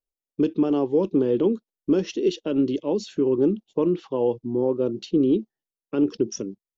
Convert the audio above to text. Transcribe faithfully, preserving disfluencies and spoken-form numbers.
Mit meiner Wortmeldung möchte ich an die Ausführungen von Frau Morgantini anknüpfen.